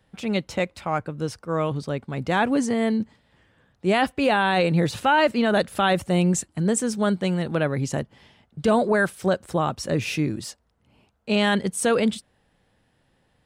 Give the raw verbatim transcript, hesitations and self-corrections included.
Watching a TikTok of this girl who's like, my dad was in the F B I and here's five, you know, that five things. And this is one thing that, whatever he said, don't wear flip flops as shoes. And it's so interesting.